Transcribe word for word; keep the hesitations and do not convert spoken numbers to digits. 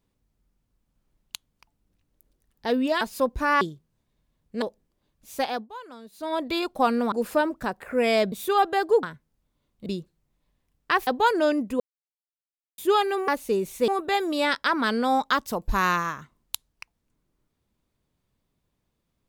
Awia aso paa no sɛ ɛbɔ no nson de kɔ no a gu fam kakraa bi nsuo bɛgu bi afei ɛbɔ no ndu a nsuo no mu asiesie mu bɛmia ama no atɔ paa.